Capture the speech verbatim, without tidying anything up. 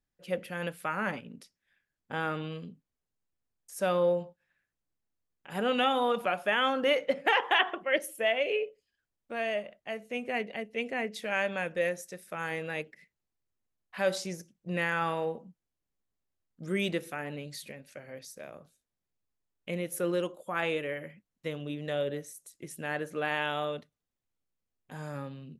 kept trying to find. Um, so I don't know if I found it per se, but I think I, I think I try my best to find like how she's now redefining strength for herself. And it's a little quieter than we've noticed. It's not as loud. Um,